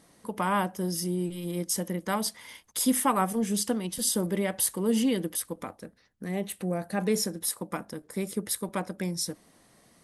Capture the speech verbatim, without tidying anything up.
psicopatas e etc e tal, que falavam justamente sobre a psicologia do psicopata, né? Tipo, a cabeça do psicopata, o que que o psicopata pensa.